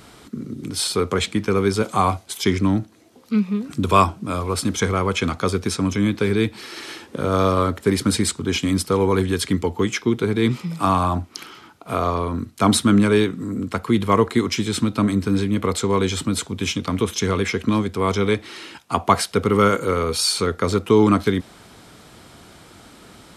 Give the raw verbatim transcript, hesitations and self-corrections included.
z pražské televize a Střižnu. Mm-hmm. Dva vlastně přehrávače na kazety samozřejmě tehdy, který jsme si skutečně instalovali v dětském pokojičku tehdy mm-hmm. a tam jsme měli takový dva roky, určitě jsme tam intenzivně pracovali, že jsme skutečně tam to střihali všechno, vytvářeli a pak teprve s kazetou, na který